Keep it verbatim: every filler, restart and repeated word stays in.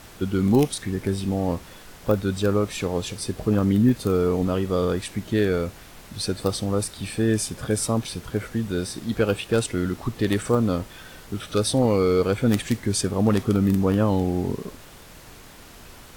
de mots, parce qu'il y a quasiment pas de dialogue sur sur ces premières minutes. Euh, on arrive à expliquer euh, de cette façon-là ce qu'il fait. C'est très simple, c'est très fluide, c'est hyper efficace. Le, le coup de téléphone, euh, de toute façon, euh, Refn explique que c'est vraiment l'économie de moyens au